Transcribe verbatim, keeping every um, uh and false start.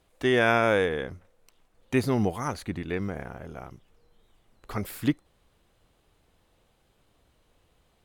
det er, øh, det er sådan nogle moralske dilemmaer, eller konflikt,